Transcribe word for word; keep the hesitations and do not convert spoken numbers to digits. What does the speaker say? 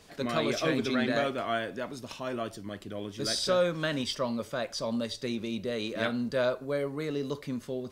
The colour Over the Rainbow, deck. that I that was the highlight of my Kidology There's lecture. so many strong effects on this D V D, yep. and uh, we're really looking forward